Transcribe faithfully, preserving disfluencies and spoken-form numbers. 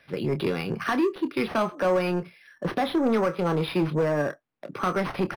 that you're doing. How do you keep yourself going, especially when you're working on issues where progress takes